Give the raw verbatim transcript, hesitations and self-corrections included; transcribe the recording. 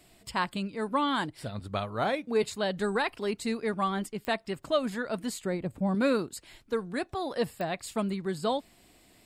attacking Iran. Sounds about right. Which led directly to Iran's effective closure of the Strait of Hormuz. The ripple effects from the result